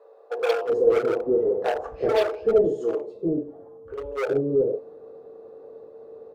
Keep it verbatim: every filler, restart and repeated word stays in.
Так в чем суть? Пример.